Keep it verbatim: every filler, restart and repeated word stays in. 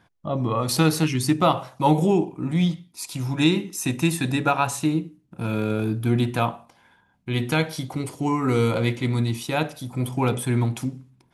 Ah bah ça, ça je sais pas. Mais en gros, lui, ce qu'il voulait, c'était se débarrasser euh, de l'État. L'État qui contrôle euh, avec les monnaies fiat, qui contrôle absolument tout.